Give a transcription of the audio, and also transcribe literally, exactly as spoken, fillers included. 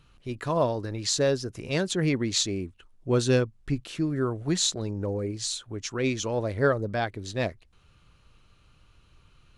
He called, and he says that the answer he received was a peculiar whistling noise which raised all the hair on the back of his neck.